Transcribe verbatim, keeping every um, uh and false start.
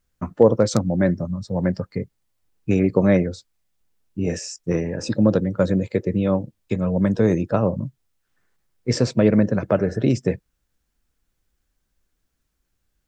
transporta esos momentos, ¿no? Esos momentos que, que viví con ellos. Y este, así como también canciones que he tenido que en algún momento he dedicado, ¿no? Esas mayormente las partes tristes.